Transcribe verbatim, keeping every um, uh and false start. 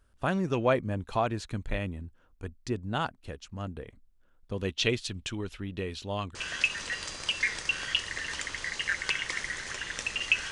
Finally the white men caught his companion, but did not catch Monday, though they chased him two or three days longer.